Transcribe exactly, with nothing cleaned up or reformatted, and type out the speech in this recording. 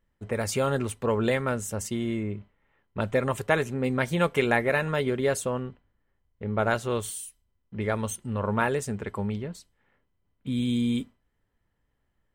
alteraciones, los problemas así materno-fetales. Me imagino que la gran mayoría son embarazos, digamos, normales, entre comillas. Y